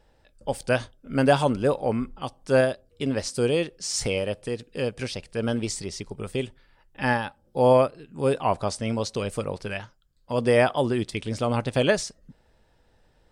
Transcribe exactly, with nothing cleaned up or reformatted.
ofte. Men det handler jo om at uh, investorer ser etter uh, prosjekter med en viss risikoprofil, uh, og hvor avkastningen må stå i forhold til det. Og det alle utviklingsland har til felles,